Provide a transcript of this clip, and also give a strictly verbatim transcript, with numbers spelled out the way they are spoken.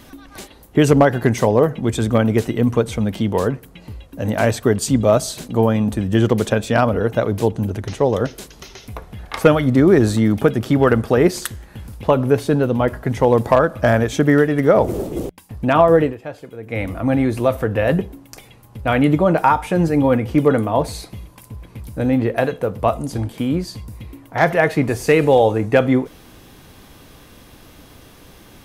Here's a microcontroller, which is going to get the inputs from the keyboard, and the I squared C bus going to the digital potentiometer that we built into the controller. So then what you do is you put the keyboard in place, plug this into the microcontroller part, and it should be ready to go. Now we're ready to test it with a game. I'm going to use Left four Dead. Now I need to go into options and go into keyboard and mouse. Then I need to edit the buttons and keys. I have to actually disable the W